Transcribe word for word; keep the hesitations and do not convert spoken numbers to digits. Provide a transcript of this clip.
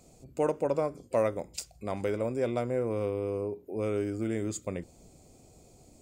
போட போட தான் பழக்கம். நம்ம இதில் வந்து எல்லாமே ஒரு இதுலேயும் யூஸ் பண்ணி